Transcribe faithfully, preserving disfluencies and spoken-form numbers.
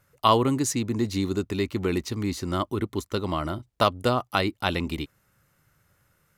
ഔറംഗസീബിന്റെ ജീവിതത്തിലേക്ക് വെളിച്ചം വീശുന്ന ഒരു പുസ്തകമാണ് തബ്ദ ഐ അലംഗിരി.